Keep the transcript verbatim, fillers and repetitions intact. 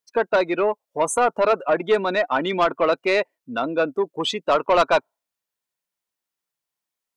ಅಚ್ಚುಕಟ್ಟಾಗಿರೋ ಹೊಸ ಥರದ್ ಅಡ್ಗೆ ಮನೆ ಅಣಿ ಮಾಡ್ಕೊಳಕ್ಕೆ ನಂಗಂತೂ ಖುಷಿ ತಡ್ಕೊಳಕ್